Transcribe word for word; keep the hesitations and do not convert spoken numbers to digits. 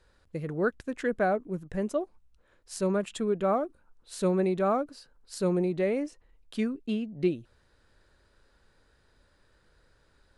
They had worked the trip out with a pencil. So much to a dog, so many dogs, so many days, Q E D.